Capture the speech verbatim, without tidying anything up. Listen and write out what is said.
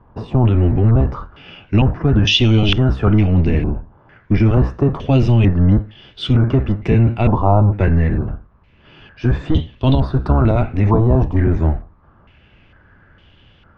de mon bon maître, l'emploi de chirurgien sur l'Hirondelle, où je restai trois ans et demi sous le capitaine Abraham Panel. Je fis pendant ce temps-là des voyages du Levant.